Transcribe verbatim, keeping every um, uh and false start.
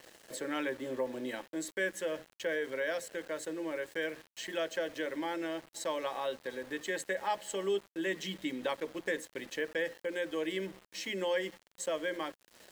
naționale din România, în speță cea evreiască, ca să nu mă refer și la cea germană sau la altele. Deci este absolut legitim, dacă puteți pricepe, că ne dorim și noi să avem